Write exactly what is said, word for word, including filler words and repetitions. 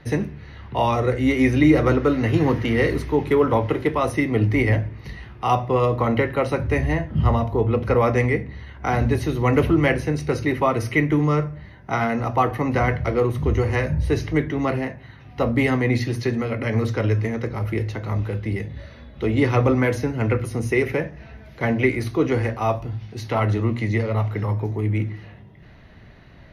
Medicine, और ये easily available नहीं होती है, इसको केवल डॉक्टर के पास ही मिलती है। आप कांटेक्ट कर सकते हैं, हम आपको उपलब्ध करवा देंगे। And this is wonderful medicine specially for skin tumour. And apart from that, अगर उसको जो है सिस्टमिक ट्यूमर है तब भी हम इनिशियल स्टेज में डायग्नोज कर लेते हैं तो काफ़ी अच्छा काम करती है। तो ये herbal medicine hundred percent safe है। काइंडली इसको जो है आप स्टार्ट जरूर कीजिए अगर आपके डॉग को कोई भी